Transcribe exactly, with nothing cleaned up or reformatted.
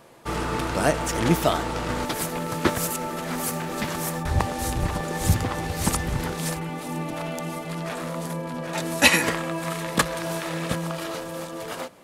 But it's gonna be fun.